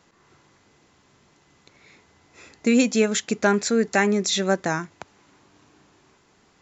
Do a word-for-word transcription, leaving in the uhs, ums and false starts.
две девушки танцуют танец живота